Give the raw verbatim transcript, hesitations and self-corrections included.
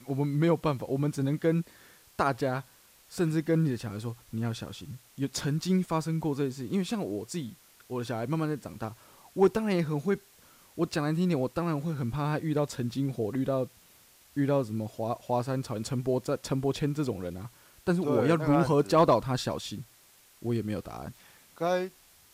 我们没有办法，我们只能跟大家，甚至跟你的小孩说，你要小心。有曾经发生过这件事，因为像我自己，我的小孩慢慢在长大，我当然也很会，我讲难听点，我当然会很怕他遇到陈金火，遇到遇到什么华华山草原陈柏在陈柏谦这种人啊。但是我要如何教导他小心，我也没有答案。该